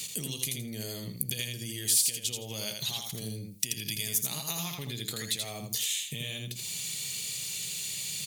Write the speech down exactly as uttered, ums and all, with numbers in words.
looking um, the end of the year schedule that Hockman did it against. Now, Hockman did a great job, and